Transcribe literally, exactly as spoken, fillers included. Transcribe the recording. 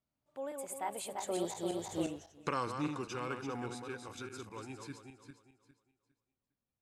Policisté vyšetřují prázdný kočárek na mostě a v řece Blanici.